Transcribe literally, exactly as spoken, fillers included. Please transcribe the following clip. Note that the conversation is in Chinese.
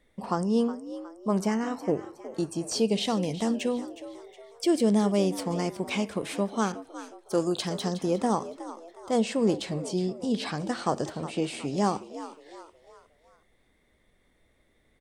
狂鹰、孟加拉虎以及七个少年当中，舅舅那位从来不开口说话，走路常常跌倒，但数理成绩异常的好的同学徐耀，